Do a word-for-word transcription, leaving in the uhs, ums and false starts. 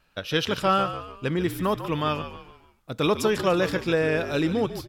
שיש לך למי לפנות, כלומר, אתה לא צריך ללכת לאלימות.